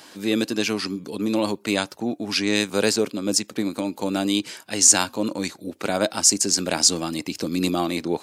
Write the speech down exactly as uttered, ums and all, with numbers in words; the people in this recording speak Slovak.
Vieme teda, že už od minulého piatku už je v rezortnom medzipripomienkovom konaní aj zákon o ich úprave a síce zmrazovanie týchto minimálnych dôchodkov.